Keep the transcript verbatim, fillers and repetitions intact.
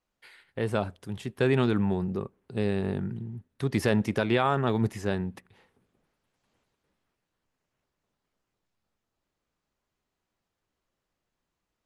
Esatto, un cittadino del mondo. Ehm, tu ti senti italiana? Come ti senti?